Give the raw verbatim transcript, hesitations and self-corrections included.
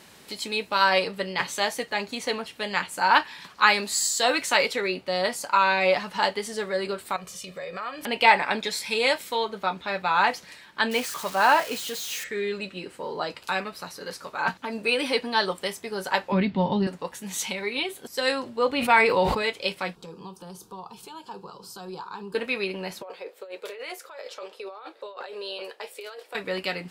to me by Vanessa, so thank you so much, Vanessa. I am so excited to read this. I have heard this is a really good fantasy romance, and again, I'm just here for the vampire vibes, and this cover is just truly beautiful. Like, I'm obsessed with this cover. I'm really hoping I love this because I've already bought all the other books in the series, so it will be very awkward if I don't love this, but I feel like I will. So yeah, I'm gonna be reading this one hopefully, but it is quite a chunky one. But I mean, I feel like if I really get into